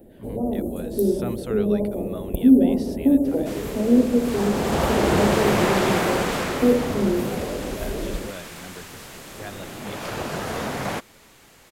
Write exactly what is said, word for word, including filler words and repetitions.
It was some sort of like ammonia-based sanitizer. That's just what I remember, because we had like